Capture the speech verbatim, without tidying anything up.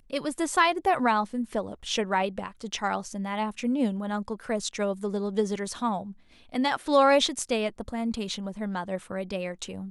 It was decided that Ralph and Philip should ride back to Charleston that afternoon when Uncle Chris drove the little visitors home, and that Flora should stay at the plantation with her mother for a day or two.